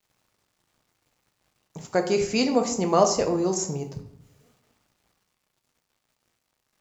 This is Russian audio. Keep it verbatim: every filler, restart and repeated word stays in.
в каких фильмах снимался уилл смит